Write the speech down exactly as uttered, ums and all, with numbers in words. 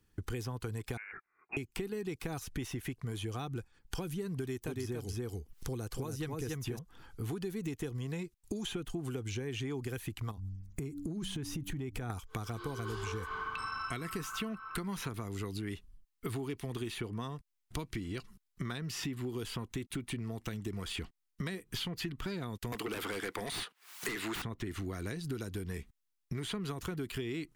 présente un écart. Et quel est l'écart spécifique mesurable proviennent de l'état de zéro. zéro. Pour la troisième, Pour la troisième question, question, vous devez déterminer où se trouve l'objet géographiquement et où se situe l'écart par rapport à l'objet. À la question « Comment ça va aujourd'hui ?» vous répondrez sûrement « Pas pire », même si vous ressentez toute une montagne d'émotions. Mais sont-ils prêts à entendre la vraie réponse? Et vous sentez-vous à l'aise de la donner? Nous sommes en train de créer